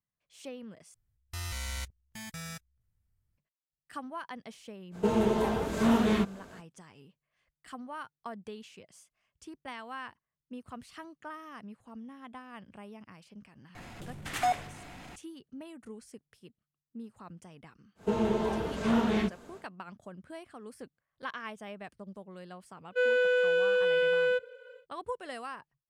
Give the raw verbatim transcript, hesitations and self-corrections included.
shameless คำว่า unashamed แปลว่าละอายใจคำว่า audacious ที่แปลว่ามีความช่างกล้ามีความหน้าด้านไร้ยางอายเช่นกันนะคะก็ ที่ไม่รู้สึกผิดมีความใจดำที่อยากจะพูดกับบางคนเพื่อให้เขารู้สึกละอายใจแบบตรงๆเลยเราสามารถพูดกับเขาว่าอะไรได้บ้างเราก็พูดไปเลยว่า